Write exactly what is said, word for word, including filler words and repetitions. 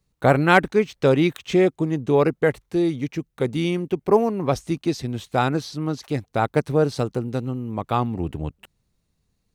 کرناٹکٕچ تٲریخ چھےٚ کُنہِ دورٕ پٮ۪ٹھٕ تہٕ یہِ چھُ قٔدیٖم تہٕ پرٛون وسطی کِس ہندوستانَس منٛز کینٛہہ طاقتور سلطنتَن ہُنٛد مقام روٗدمُت۔